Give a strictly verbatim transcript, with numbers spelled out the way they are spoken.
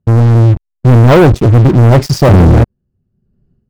when you know that you're getting exercise,